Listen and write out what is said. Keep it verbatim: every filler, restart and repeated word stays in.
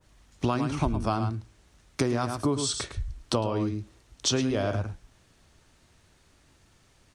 Blaen Rhonddan, Gaeaf Gwsg, doi, Dreier.